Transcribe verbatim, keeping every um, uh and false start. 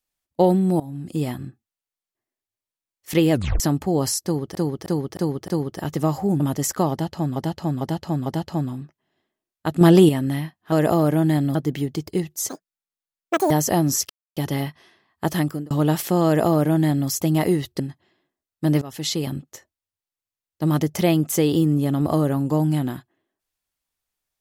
Om och om igen. Fred som påstod dod, dod, dod, dod, att det var hon som hade skadat honom, att honom, att honom, att honom. Att Malene hör öronen och hade bjudit ut sig. Mattias önskade att han kunde hålla för öronen och stänga ut den, men det var för sent. De hade trängt sig in genom örongångarna.